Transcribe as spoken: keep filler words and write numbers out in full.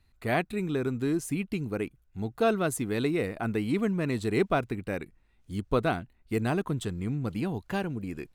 கேட்டரிங்ல இருந்து சீட்டிங் வரை முக்கால்வாசி வேலைய அந்த ஈவென்ட் மேனேஜரே பார்த்துக்கிட்டாரு, இப்ப தான் என்னால கொஞ்சம் நிம்மதியா உக்கார முடியுது.